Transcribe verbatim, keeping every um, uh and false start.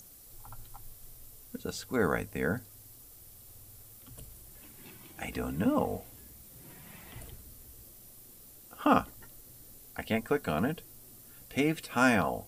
There's a square right there. I don't know. Huh. I can't click on it. Paved tile.